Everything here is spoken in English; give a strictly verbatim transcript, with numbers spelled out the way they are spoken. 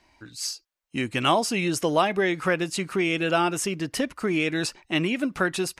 You can also use the library credits you create at Odyssey to tip creators and even purchase